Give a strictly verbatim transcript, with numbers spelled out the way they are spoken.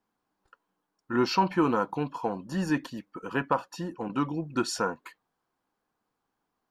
Le championnat comprend dix équipes réparties en deux groupes de cinq.